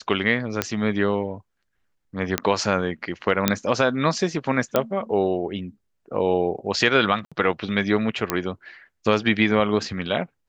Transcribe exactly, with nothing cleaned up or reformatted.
colgué, o sea, sí me dio, me dio cosa de que fuera una estafa. O sea, no sé si fue una estafa o, in- o, o si era del banco, pero pues me dio mucho ruido. ¿Tú has vivido algo similar?